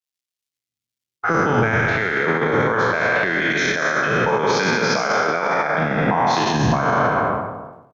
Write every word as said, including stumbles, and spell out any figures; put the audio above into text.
Purple bacteria were the first bacteria discovered to photosynthesize without having any oxygen by them.